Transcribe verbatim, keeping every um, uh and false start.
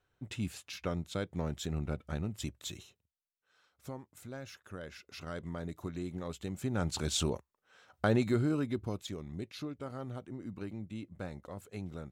Tiefststand seit neunzehnhunderteinundsiebzig. Vom Flash-Crash schreiben meine Kollegen aus dem Finanzressort. Eine gehörige Portion Mitschuld daran hat im Übrigen die Bank of England.